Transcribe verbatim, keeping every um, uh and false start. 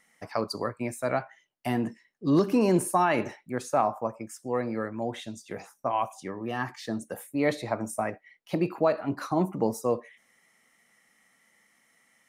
like how it's working, et cetera. And looking inside yourself, like exploring your emotions, your thoughts, your reactions, the fears you have inside, can be quite uncomfortable. So